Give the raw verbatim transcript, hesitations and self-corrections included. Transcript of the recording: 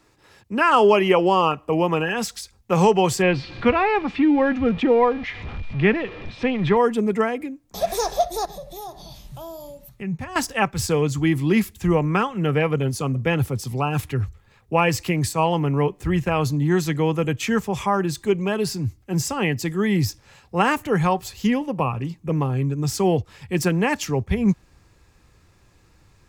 "Now what do you want?" the woman asks. The hobo says, "Could I have a few words with George?" Get it? Saint George and the Dragon? In past episodes, we've leafed through a mountain of evidence on the benefits of laughter. Wise King Solomon wrote three thousand years ago that a cheerful heart is good medicine, and science agrees. Laughter helps heal the body, the mind, and the soul. It's a natural pain